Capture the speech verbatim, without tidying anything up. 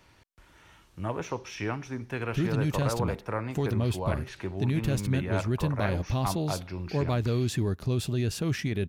Noves opcions d'integració de correu electrònic per usuaris que vulguin enviar correus amb adjuncions. For the New Testament, for the most part, the New Testament was written by apostles or by those who were closely associated